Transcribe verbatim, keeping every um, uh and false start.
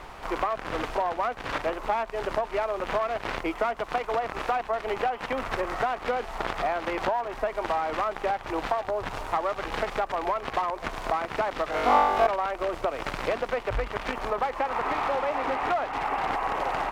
Bounces on the floor once. There's a pass into Pochiano in the corner. He tries to fake away from Steinberg, and he does shoot. It's not good. And the ball is taken by Ron Jackson, who fumbles. However, it's picked up on one bounce by Steinberg. And the center line goes Billy. Into Bishop. Bishop shoots from the right side of the free throw lane. It is good.